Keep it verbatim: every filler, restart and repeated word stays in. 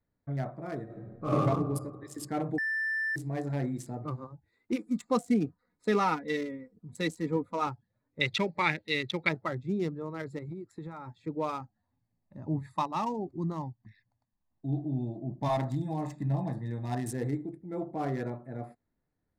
minha praia, eu uhum. acabo gostando desses caras um pouco mais raiz, sabe? Uhum. E, e, tipo assim, sei lá, é, não sei se você já ouviu falar, é, Tião, Par, é, Tião Caio Pardinha, Leonardo Zé Rico, você já chegou a é, ouvir falar ou, ou não? O, o, o Pardinho eu acho que não, mas Milionário e Zé Rico, tipo, meu pai era, era